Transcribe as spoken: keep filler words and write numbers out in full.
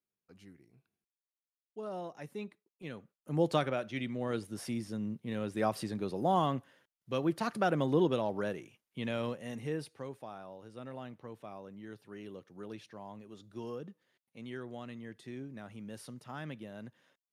Jeudy? Well, I think, you know, and we'll talk about Jeudy more as the season, you know, as the offseason goes along, but we've talked about him a little bit already, you know, and his profile, his underlying profile in year three looked really strong. It was good in year one and year two. Now he missed some time again,